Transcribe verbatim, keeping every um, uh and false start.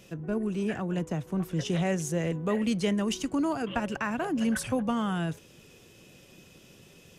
بولي او لا تعرفون في الجهاز البولي ديالنا واش تيكونوا بعض الاعراض اللي مصحوبه